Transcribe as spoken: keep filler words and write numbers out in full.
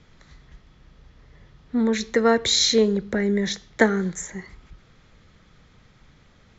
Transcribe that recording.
может ты вообще не поймешь танцы